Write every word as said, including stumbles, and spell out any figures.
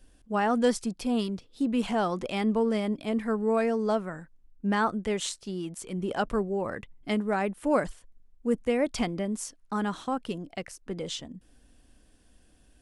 While thus detained, he beheld Anne Boleyn and her royal lover mount their steeds in the upper ward and ride forth with their attendants on a hawking expedition.